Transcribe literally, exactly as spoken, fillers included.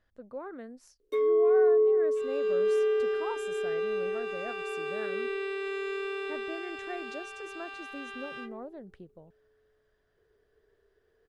The Gormans, who are our nearest neighbors to Call Society, and we hardly ever see them, have been in trade just as much as these Milton Northern people.